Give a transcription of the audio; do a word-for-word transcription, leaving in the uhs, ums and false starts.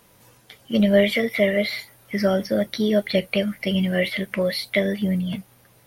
Universal service is also a key objective of the Universal Postal Union.